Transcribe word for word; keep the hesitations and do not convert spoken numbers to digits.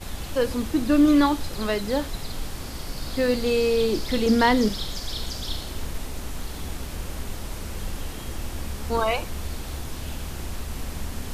sont plus dominantes, on va dire, que les, que les mâles. Ouais.